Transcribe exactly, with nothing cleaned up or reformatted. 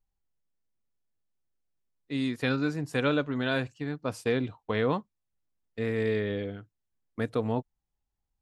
Y siéndote sincero, la primera vez que me pasé el juego, eh, me tomó